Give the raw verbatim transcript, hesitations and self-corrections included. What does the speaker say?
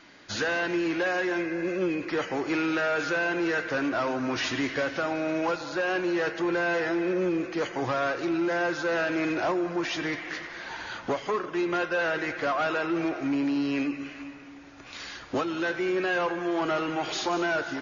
الزاني لا ينكح إلا زانية أو مشركة والزانية لا ينكحها إلا زان أو مشرك وحرم ذلك على المؤمنين. والذين يرمون المحصنات